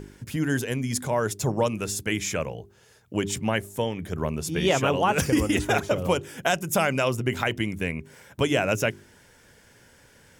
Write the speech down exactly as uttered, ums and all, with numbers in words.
computers and these cars to run the space shuttle, which my phone could run the space yeah, shuttle. Yeah, my watch could run the space yeah, shuttle. But at the time, that was the big hyping thing. But yeah, that's like